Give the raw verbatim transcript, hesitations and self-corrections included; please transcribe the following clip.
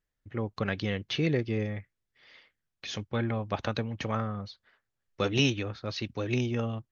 ejemplo, con aquí en Chile, que, que son pueblos bastante mucho más pueblillos, así pueblillos